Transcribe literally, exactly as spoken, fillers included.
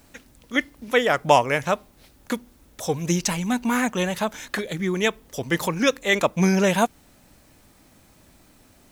ไม่อยากบอกเลยครับคือผมดีใจมากๆเลยนะครับคือไอวิวเนี่ยผมเป็นคนเลือกเองกับมือเลยครับ